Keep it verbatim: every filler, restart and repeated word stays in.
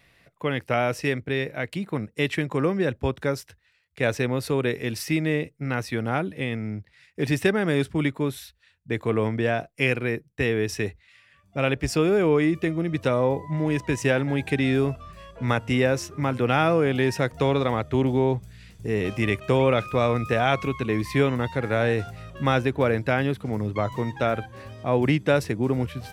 conectada siempre aquí con Hecho en Colombia, el podcast que hacemos sobre el cine nacional en el Sistema de Medios Públicos de Colombia, R T V C. Para el episodio de hoy tengo un invitado muy especial, muy querido, Matías Maldonado. Él es actor, dramaturgo, eh, director, ha actuado en teatro, televisión, una carrera de más de cuarenta años, como nos va a contar ahorita. Seguro muchos